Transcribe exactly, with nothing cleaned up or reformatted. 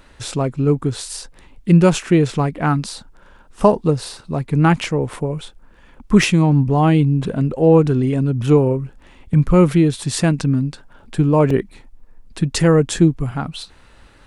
like locusts, industrious like ants, thoughtless like a natural force, pushing on blind and orderly and absorbed, impervious to sentiment, to logic, to terror too perhaps.